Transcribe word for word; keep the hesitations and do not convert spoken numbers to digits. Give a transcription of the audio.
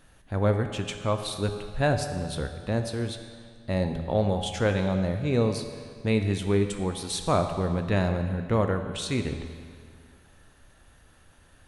However, Chichikov slipped past the mazurka dancers, and, almost treading on their heels, made his way towards the spot where Madame and her daughter were seated.